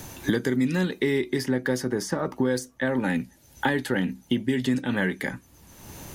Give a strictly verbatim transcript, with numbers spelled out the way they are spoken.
La Terminal E es la casa de Southwest Airlines, AirTran y Virgin America.